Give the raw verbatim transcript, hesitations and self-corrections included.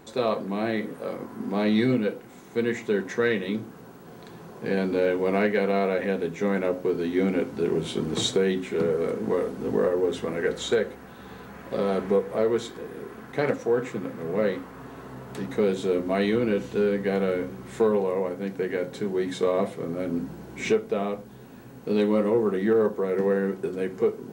Out my uh, my unit finished their training, and uh, when I got out, I had to join up with a unit that was in the stage uh, where, where I was when I got sick. Uh, but I was kind of fortunate in a way, because uh, my unit uh, got a furlough. I think they got two weeks off and then shipped out, and they went over to Europe right away, and they put